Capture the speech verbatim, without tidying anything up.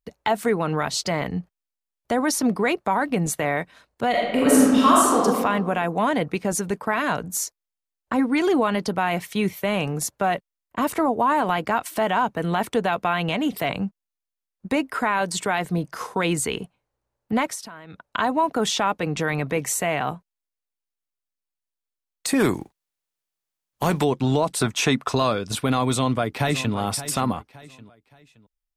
Everyone rushed in. There were some great bargains there, but it was impossible to find what I wanted because of the crowds. I really wanted to buy a few things, but after a while I got fed up and left without buying anything. Big crowds drive me crazy. Next time, I won't go shopping during a big sale. two. I bought lots of cheap clothes when I was on vacation last summer.